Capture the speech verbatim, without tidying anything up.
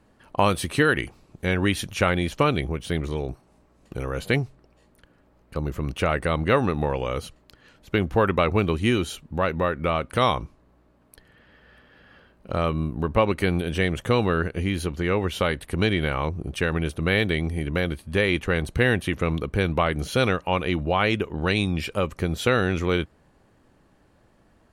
on security and recent Chinese funding, which seems a little interesting, coming from the Chi-Com government, more or less. It's being reported by Wendell Hughes, Breitbart dot com. Um, Republican James Comer, he's of the Oversight Committee now. The chairman is demanding, he demanded today, transparency from the Penn Biden Center on a wide range of concerns related